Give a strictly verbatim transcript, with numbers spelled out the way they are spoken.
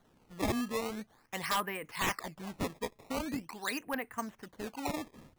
London and how they attack a defense that can be great when it comes to takeaways,